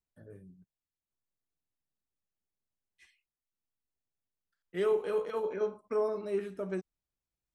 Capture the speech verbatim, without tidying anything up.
Eu, eu, eu, eu planejo talvez